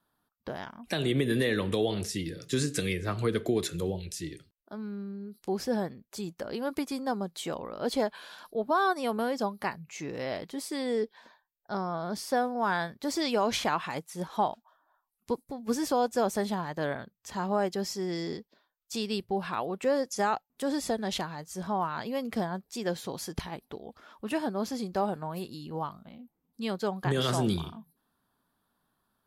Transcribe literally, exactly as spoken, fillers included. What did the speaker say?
对啊，但里面的内容都忘记了，就是整个演唱会的过程都忘记了。嗯，不是很记得，因为毕竟那么久了，而且我不知道你有没有一种感觉，就是呃，生完就是有小孩之后，不不不是说只有生小孩的人才会就是记忆力不好，我觉得只要就是生了小孩之后啊，因为你可能要记得琐事太多，我觉得很多事情都很容易遗忘。诶，你有这种感受吗？没有，那是你。